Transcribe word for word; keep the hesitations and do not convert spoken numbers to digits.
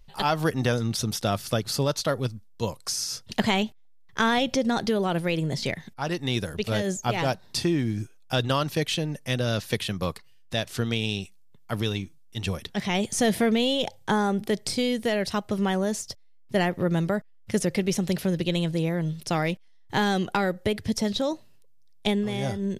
I've written down some stuff. Like, so let's start with books. Okay. I did not do a lot of reading this year. I didn't either. Because but I've yeah. got two, a nonfiction and a fiction book that for me, I really enjoyed. Okay. So for me, um, the two that are top of my list that I remember, because there could be something from the beginning of the year, and sorry, um, are Big Potential and then